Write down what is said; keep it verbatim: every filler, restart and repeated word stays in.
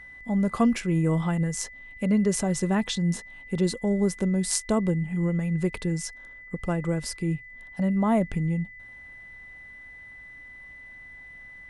On the contrary, Your Highness, in indecisive actions it is always the most stubborn who remain victors, replied Raevski, and in my opinion